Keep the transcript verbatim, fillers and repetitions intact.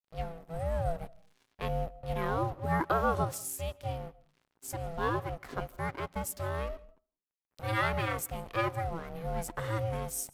you're rude, and, you know, we're all seeking some love and comfort at this time. And I'm asking everyone who is on this